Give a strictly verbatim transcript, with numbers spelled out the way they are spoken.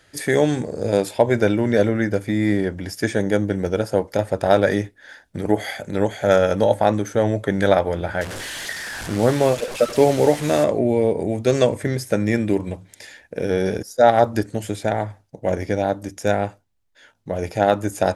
في يوم آه، صحابي دلوني قالوا لي ده في بلاي ستيشن جنب المدرسة وبتاع، فتعالى ايه نروح نروح آه، نقف عنده شوية وممكن نلعب ولا حاجة. المهم خدتهم ورحنا و- وفضلنا واقفين مستنيين دورنا. آه، الساعة عدت نص ساعة، وبعد كده عدت ساعة، وبعد كده عدت